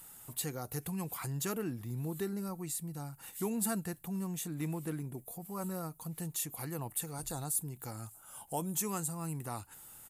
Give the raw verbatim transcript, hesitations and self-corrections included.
업체가 대통령 관저를 리모델링하고 있습니다. 용산 대통령실 리모델링도 코바나 컨텐츠 관련 업체가 하지 않았습니까? 엄중한 상황입니다.